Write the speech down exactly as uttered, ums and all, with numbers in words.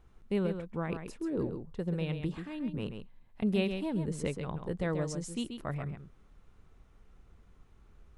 They looked right through to the man behind me and gave him the signal that there was a seat for him.